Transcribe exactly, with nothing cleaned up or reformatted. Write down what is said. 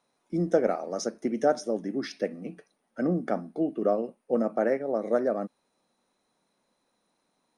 Integrar les activitats del dibuix tècnic en un camp cultural on aparega la rellevància.